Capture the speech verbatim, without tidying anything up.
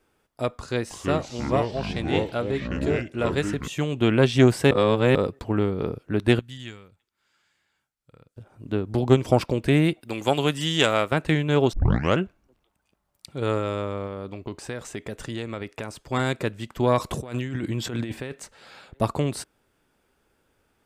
Après ça, on va enchaîner avec euh, la réception de l'A J O C euh, pour le, le derby euh, de Bourgogne-Franche-Comté. Donc vendredi à vingt et une heures au Stade. Euh, donc Auxerre c'est quatrième avec quinze points, quatre victoires, trois nuls, une seule défaite. Par contre,